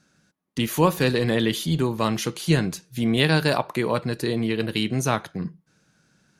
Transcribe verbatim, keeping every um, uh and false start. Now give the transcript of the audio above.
Die Vorfälle in El Ejido waren schockierend, wie mehrere Abgeordnete in ihren Reden sagten.